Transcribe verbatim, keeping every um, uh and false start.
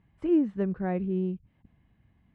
"Seize them!" cried he.